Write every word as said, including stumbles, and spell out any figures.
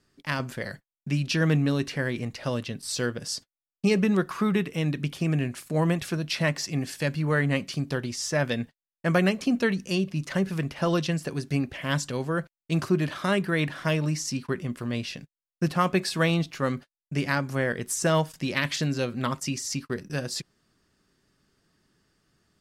Abwehr, the German military intelligence service. He had been recruited and became an informant for the Czechs in February nineteen thirty-seven, and by nineteen thirty-eight, the type of intelligence that was being passed over included high-grade, highly secret information. The topics ranged from the Abwehr itself, the actions of Nazi secret uh,